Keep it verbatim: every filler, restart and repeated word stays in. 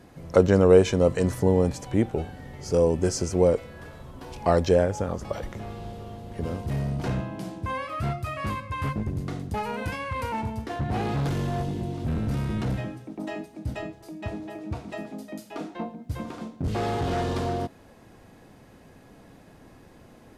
a generation of influenced people. So this is what our jazz sounds like, you know?